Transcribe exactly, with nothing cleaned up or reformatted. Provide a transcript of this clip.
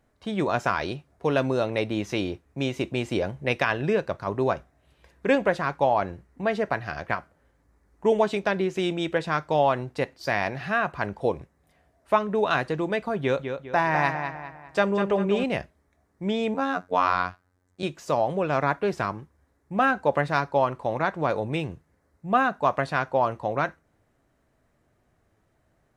ที่อยู่อาศัยพลเมืองใน ดี ซี มีสิทธิ์มีเสียงในการเลือกกับเขาด้วยเรื่องประชากรไม่ใช่ปัญหาครับกรุงวอชิงตันดีซีมีประชากร เจ็ดแสนห้าพัน คนฟังดูอาจจะดูไม่ค่อยเยอะแต่จำนวนตรงนี้เนี่ยมีมากกว่าอีกสองมลรัฐด้วยซ้ำมากกว่าประชากรของรัฐไวโอมิงมากกว่าประชากรของรัฐ